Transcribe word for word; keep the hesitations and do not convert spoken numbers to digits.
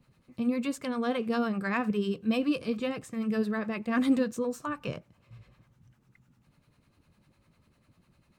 and you're just going to let it go in gravity, maybe it ejects and then goes right back down into its little socket.